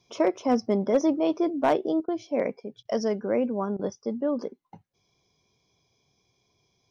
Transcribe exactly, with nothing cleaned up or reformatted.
The church has been designated by English Heritage as a Grade one listed building.